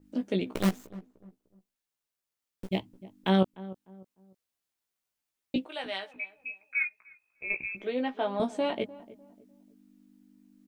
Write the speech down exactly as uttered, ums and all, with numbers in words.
Las películas. Ya. Ah, película de Alfred, una famosa.